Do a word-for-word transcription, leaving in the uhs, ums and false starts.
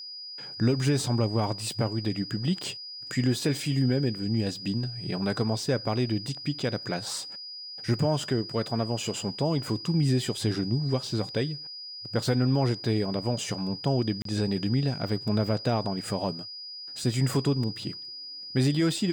L'objet semble avoir disparu des lieux publics, puis le selfie lui-même est devenu has-been, et on a commencé à parler de dick pic à la place. Je pense que pour être en avance sur son temps, il faut tout miser sur ses genoux, voire ses orteils. Personnellement, j'étais en avance sur mon temps au début des années deux mille avec mon avatar dans les forums. C'est une photo de mon pied. Mais il y a aussi